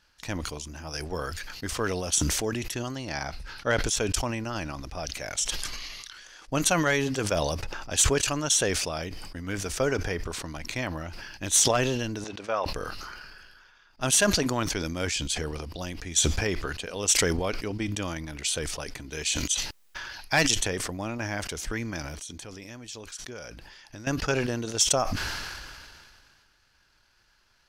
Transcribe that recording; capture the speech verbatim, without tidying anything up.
chemicals and how they work, refer to lesson forty-two on the app or episode twenty-nine on the podcast. Once I'm ready to develop, I switch on the Safelite, remove the photo paper from my camera, and slide it into the developer. I'm simply going through the motions here with a blank piece of paper to illustrate what you'll be doing under Safelite conditions. Agitate for one and a half to three minutes until the image looks good, and then put it into the stop.